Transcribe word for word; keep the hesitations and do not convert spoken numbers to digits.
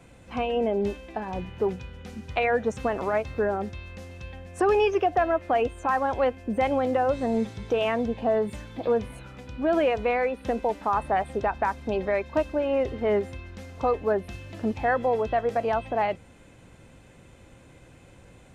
pain and uh, the air just went right through them. So we need to get them replaced. So I went with Zen Windows and Dan because it was really a very simple process. He got back to me very quickly. His quote was comparable with everybody else that I had